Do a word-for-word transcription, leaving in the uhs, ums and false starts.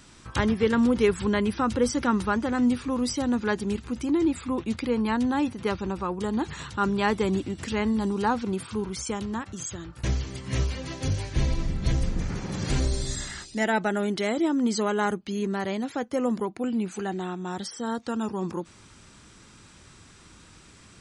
Any ivelamody evona ny fampiresaka mivantana amin'ny filoha Vladimir Poutine ny filoha Ukrainiana hitadiavana vahaolana amin'ny ady any Ukraine no lavy ny filoha Rosiana izany. Miarabanao indray ary amin'izao alarobia maraina fa telo amby roapolo ny volana marsa taona roa amby roapolo